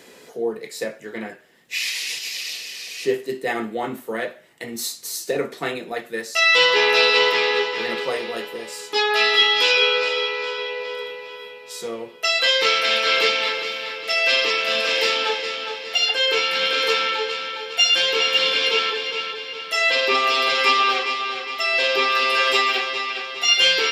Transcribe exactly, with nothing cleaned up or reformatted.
chord, except you're going to sh shift it down one fret, and instead of playing it like this, you're going to play it like this. So...